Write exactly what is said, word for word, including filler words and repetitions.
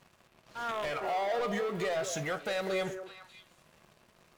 Oh, and okay. all of your guests and your family and